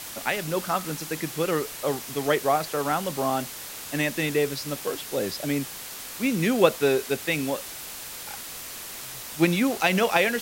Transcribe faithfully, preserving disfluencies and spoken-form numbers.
I have no confidence that they could put a, a, the right roster around LeBron and Anthony Davis in the first place. I mean, we knew what the, the thing was. When you, I know, I understand.